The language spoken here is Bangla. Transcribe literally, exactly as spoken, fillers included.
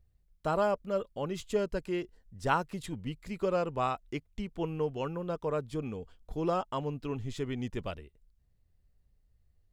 তারা আপনার অনিশ্চয়তাকে যা কিছু বিক্রি করার বা একটি পণ্য বর্ণনা করার জন্য খোলা আমন্ত্রণ হিসাবে নিতে পারে।